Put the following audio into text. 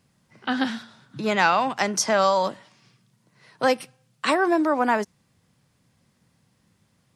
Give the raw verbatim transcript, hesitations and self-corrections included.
Uh-huh. You know, until, like, I remember when I was